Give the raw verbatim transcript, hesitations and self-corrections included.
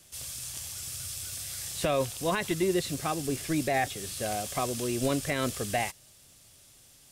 So we'll have to do this in probably three batches, uh, probably one pound per batch.